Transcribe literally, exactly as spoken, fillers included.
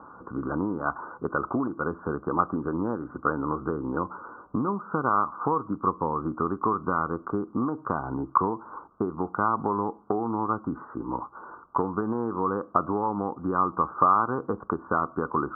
villania, ed alcuni per essere chiamati ingegneri si prendono sdegno, non sarà fuor di proposito ricordare che meccanico è vocabolo onoratissimo, convenevole ad uomo di alto affare et che sappia con le